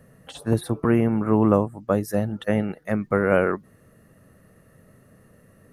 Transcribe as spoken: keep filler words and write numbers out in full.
The supreme rule of Byzantine Emperor